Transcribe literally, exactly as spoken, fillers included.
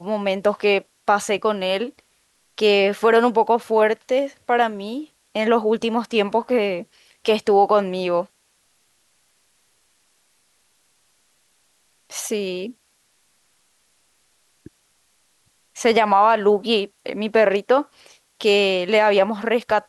momentos que pasé con él que fueron un poco fuertes para mí en los últimos tiempos que, que estuvo conmigo. Sí, se llamaba Lucky, eh, mi perrito, que le habíamos rescatado